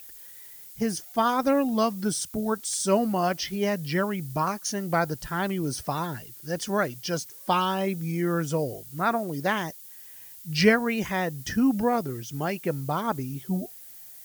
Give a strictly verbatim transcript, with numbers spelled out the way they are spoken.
His father loved the sport so much, he had Jerry boxing by the time he was five. That's right, just five years old. Not only that, Jerry had two brothers, Mike and Bobby, who